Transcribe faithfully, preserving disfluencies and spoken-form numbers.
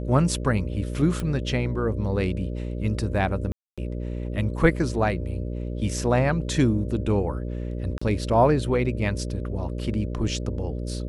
One spring he flew from the chamber of Milady into that of the maid, and quick as lightning he slammed to the door and placed all his weight against it while Kitty pushed the bolts.